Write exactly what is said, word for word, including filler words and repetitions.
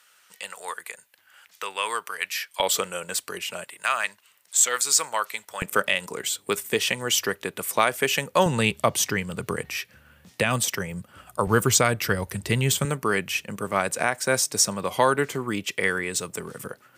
in Oregon. The lower bridge, also known as Bridge ninety-nine, serves as a marking point for anglers, with fishing restricted to fly fishing only upstream of the bridge. Downstream, a riverside trail continues from the bridge and provides access to some of the harder-to-reach areas of the river.